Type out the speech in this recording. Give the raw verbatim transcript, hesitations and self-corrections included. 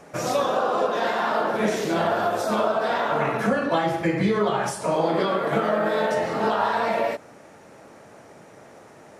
Slow down, Krishna, slow down. Our current life may be your last. All your current life.